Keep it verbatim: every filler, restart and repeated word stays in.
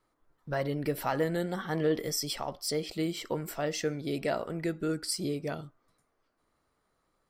Bei den Gefallenen handelt es sich hauptsächlich um Fallschirmjäger und Gebirgsjäger.